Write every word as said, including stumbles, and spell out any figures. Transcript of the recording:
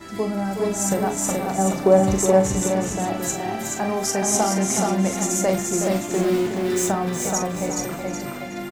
vulnerable, so that's something else worth discussing, and also some can be mixed safely with food, some it's okay to